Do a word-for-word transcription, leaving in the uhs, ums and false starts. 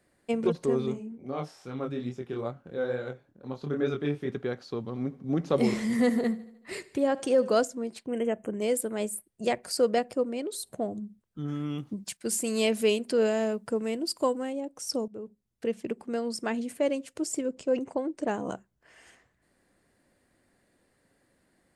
Lembro Gostoso. também. Nossa, é uma delícia aquilo lá. É, é uma sobremesa perfeita, yakisoba. Muito, muito saboroso. Pior que eu gosto muito de comida japonesa, mas yakisoba é a que eu menos como. Hum, Tipo assim, em evento, é, o que eu menos como é yakisoba. Eu prefiro comer uns mais diferentes possível que eu encontrar lá.